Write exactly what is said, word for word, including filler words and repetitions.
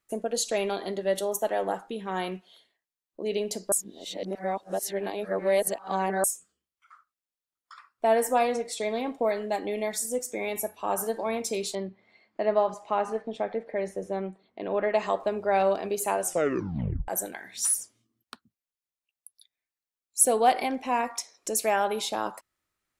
can put a strain on individuals that are left behind, leading to That is why it is extremely important that new nurses experience a positive orientation that involves positive constructive criticism in order to help them grow and be satisfied as a nurse. So what impact does reality shock